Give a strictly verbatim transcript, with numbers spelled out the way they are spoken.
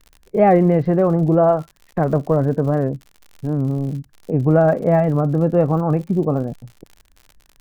AI নিয়ে এসে অনেকগুলা স্টার্ট আপ করা যেতে পারে। হুম, এগুলা এআই এর মাধ্যমে তো এখন অনেক কিছু করা যায়।